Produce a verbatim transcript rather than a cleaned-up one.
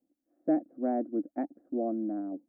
Stat rad with X one now.